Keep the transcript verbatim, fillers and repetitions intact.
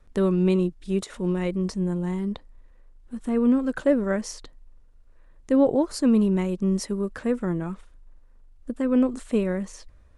There were many beautiful maidens in the land, but they were not the cleverest. There were also many maidens who were clever enough, but they were not the fairest.